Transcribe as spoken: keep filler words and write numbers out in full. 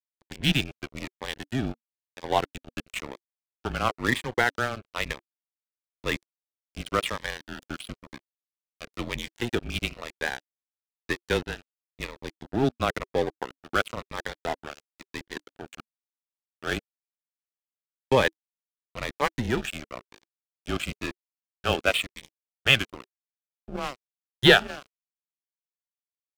meeting that we had planned to do, and a lot of people didn't show up. From an operational background, I know. Like, these restaurant managers, they're super good. And so when you take a meeting like that, that doesn't, you know, like, the world's not going to fall apart. The restaurant's not going to stop running if they hit the culture, right? But when I talked to Yoshi about this, Yoshi said, no, that should be mandatory. Wow. Yeah. yeah.